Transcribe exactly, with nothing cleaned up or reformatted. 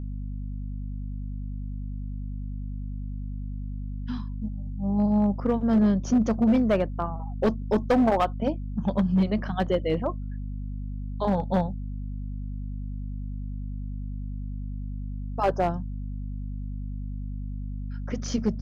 어, 그러면은 진짜 고민되겠다. 어, 어떤 거 같아? 언니는 강아지에 대해서? 어, 어, 맞아. 그치, 그치.